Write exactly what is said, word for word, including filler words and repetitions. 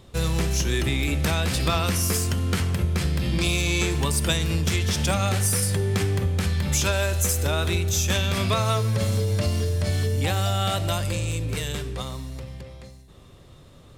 Chcę przywitać was, miło spędzić czas, przedstawić się wam, ja na imię